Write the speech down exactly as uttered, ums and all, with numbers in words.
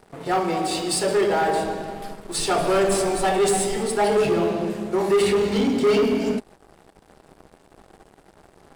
Realmente, isso é verdade. Os chavantes são os agressivos da região, não deixam ninguém